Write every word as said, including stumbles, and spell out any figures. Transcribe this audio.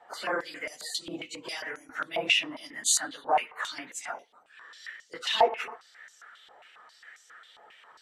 clergy that's needed to gather information and then send the right kind of help. The type